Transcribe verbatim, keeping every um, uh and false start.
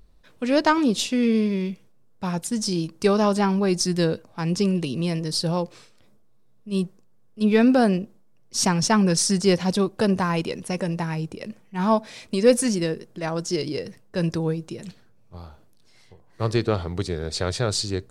我觉得当你去把自己丢到这样未知的环境里面的时候，你你原本想象的世界它就更大一点，再更大一点，然后你对自己的了解也更多一点。哇，刚这段很不简单，想象的世界